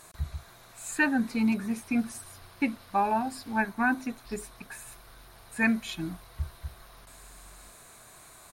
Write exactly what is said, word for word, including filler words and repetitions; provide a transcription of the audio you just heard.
Seventeen existing spitballers were granted this exemption.